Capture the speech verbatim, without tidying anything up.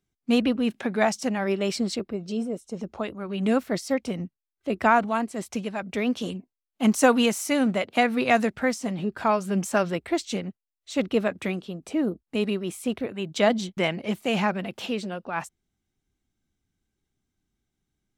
Maybe we've progressed in our relationship with Jesus to the point where we know for certain that God wants us to give up drinking. And so we assume that every other person who calls themselves a Christian should give up drinking too. Maybe we secretly judge them if they have an occasional glass